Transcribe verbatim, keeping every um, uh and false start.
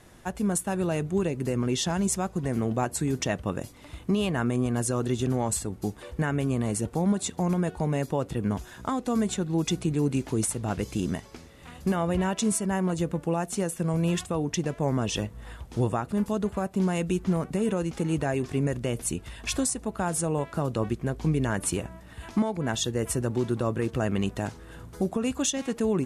Vratima stavila je burek gde mališani svakodnevno ubacuju čepove. Nije namenjena za određenu osobu, namenjena je za pomoć onome kome je potrebno, a o tome će odlučiti ljudi koji se bave time. Na ovaj način se najmlađa populacija stanovništva uči da pomaže. U ovakvim poduhvatima je bitno da i roditelji daju primjer deci, što se pokazalo kao dobitna kombinacija. Mogu naša deca da budu dobra i plemenita. Ukoliko šetate ulicom